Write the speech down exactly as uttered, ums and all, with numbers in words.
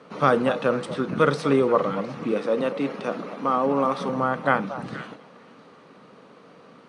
banyak dan berseliweran biasanya tidak mau langsung makan.